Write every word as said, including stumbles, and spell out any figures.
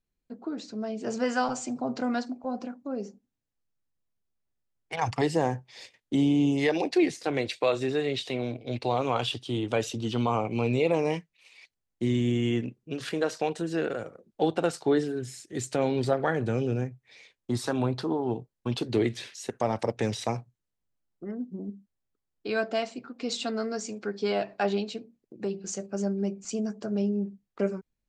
Eu curto, mas às vezes ela se encontrou mesmo com outra coisa. Não, pois é. E é muito isso também, tipo, às vezes a gente tem um, um plano, acha que vai seguir de uma maneira, né? E no fim das contas, eh, outras coisas estão nos aguardando, né? Isso é muito, muito doido, se você parar pra pensar. Uhum. Eu até fico questionando assim, porque a gente, bem, você fazendo medicina também, provavelmente.